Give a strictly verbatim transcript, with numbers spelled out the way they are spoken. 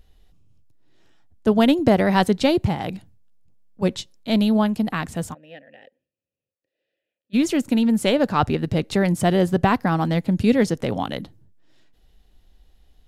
The winning bidder has a JPEG, which anyone can access on the internet. Users can even save a copy of the picture and set it as the background on their computers if they wanted.